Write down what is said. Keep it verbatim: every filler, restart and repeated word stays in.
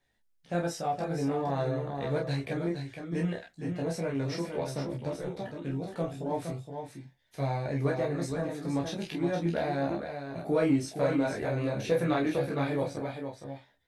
لا بس اعتقد ان هو الواد هيكمل، لان انت مثلا لو شفته اصلا قدام انتر الواد كان خرافي. فالواد يعني مثلا في الماتشات الكبيره بيبقى كويس، فما يعني شايف ان عقليته هتبقى حلوه بصراحه.